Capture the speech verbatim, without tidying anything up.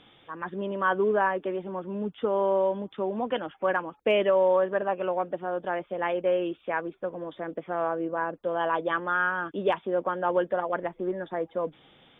la más mínima duda y que viésemos mucho mucho humo, que nos fuéramos. Pero es verdad que luego ha empezado otra vez el aire y se ha visto cómo se ha empezado a avivar toda la llama, y ya ha sido cuando ha vuelto la Guardia Civil, nos ha dicho